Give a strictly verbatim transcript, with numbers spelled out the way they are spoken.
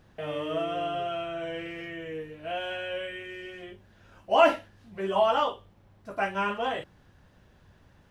เอ้ยเอ้ยโอ๊ยไม่รอแล้วจะแต่งงานเว้ย